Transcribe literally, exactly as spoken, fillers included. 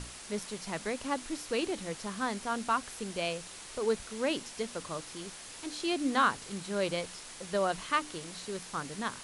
Mister Tebrick had persuaded her to hunt on Boxing Day, but with great difficulty, and she had not enjoyed it, though of hacking she was fond enough.